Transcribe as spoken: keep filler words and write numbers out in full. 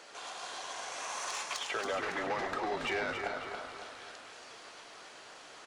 It's turned out to be one cool jet.